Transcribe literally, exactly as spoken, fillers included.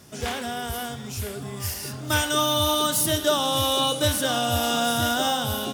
منو صدا بزن